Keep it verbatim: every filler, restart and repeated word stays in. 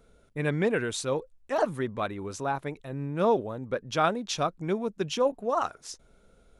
In a minute or so, everybody was laughing, and no one but Johnny Chuck knew what the joke was.